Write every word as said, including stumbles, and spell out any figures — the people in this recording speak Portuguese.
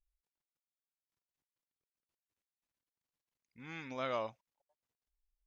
Hum, legal.